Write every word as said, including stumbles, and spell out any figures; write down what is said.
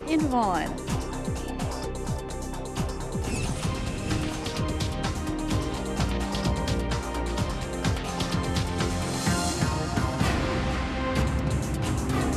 in Vaughan.